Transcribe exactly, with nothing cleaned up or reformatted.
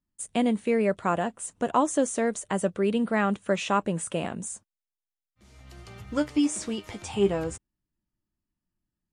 and inferior products but also serves as a breeding ground for shopping scams. Look, these sweet potatoes.